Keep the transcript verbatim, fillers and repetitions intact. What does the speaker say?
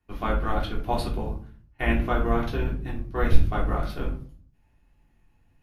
vibrato possible, hand vibrato and breath vibrato.